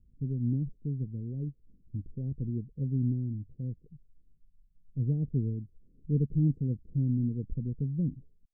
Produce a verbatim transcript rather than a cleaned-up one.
They were masters of the life and property of every man in Carthage, as afterwards were the Council of Ten in the Republic of Venice.